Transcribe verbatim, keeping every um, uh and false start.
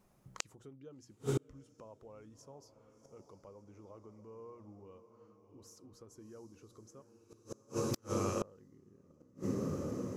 qui fonctionne bien, mais c'est plus par rapport à la licence, euh, comme par exemple des jeux Dragon Ball ou, euh, ou, ou Saint Seiya ou des choses comme ça. Euh,